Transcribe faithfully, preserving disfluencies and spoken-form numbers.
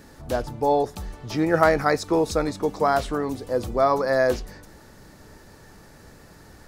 That's both junior high and high school Sunday school classrooms, as well as